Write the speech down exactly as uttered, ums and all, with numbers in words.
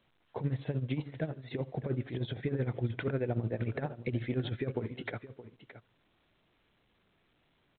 Come saggista si occupa di filosofia della cultura della modernità e di filosofia politica.